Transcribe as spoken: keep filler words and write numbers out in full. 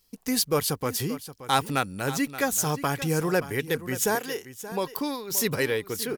तीस वर्षपछि आफ्ना नजिकका सहपाठीहरूलाई भेट्ने विचारले म खुसी भइरहेको छु।